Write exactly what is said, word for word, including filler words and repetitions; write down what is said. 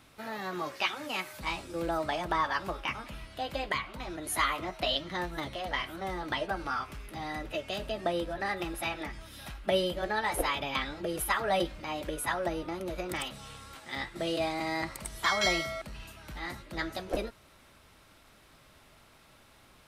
Màu trắng nha. Đấy, Gulo bảy ba ba bản màu trắng. Cái cái bản này mình xài nó tiện hơn là cái bản bảy ba một. À, thì cái cái bi của nó anh em xem nè. Bi của nó là xài đạn bi sáu ly. Đây bi sáu ly nó như thế này. À, bi uh, sáu ly. Đó, năm chấm chín.